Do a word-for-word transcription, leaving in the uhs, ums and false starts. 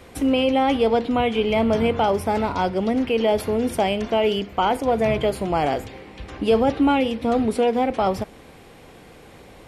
मेला यवतमाळ जिल्ह्यामध्ये पावसानं आगमन केलं असून सायंकाळी पाच वाजण्याच्या सुमारास यवतमाळ इथं मुसळधार पावसा